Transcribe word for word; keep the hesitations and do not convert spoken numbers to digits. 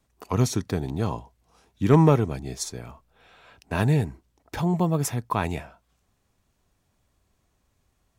어렸을 때는요, 이런 말을 많이 했어요. 나는 평범하게 살 거 아니야.